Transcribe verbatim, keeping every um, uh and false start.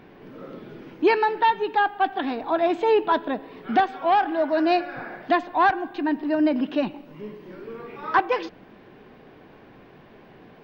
ये ममता जी का पत्र है और ऐसे ही पत्र दस और लोगों ने, दस और मुख्यमंत्रियों ने लिखे हैं। अध्यक्ष